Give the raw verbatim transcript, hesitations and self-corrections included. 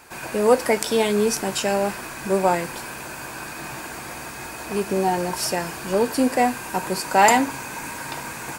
И вот какие они сначала бывают. Видно, наверное, вся желтенькая. Опускаем.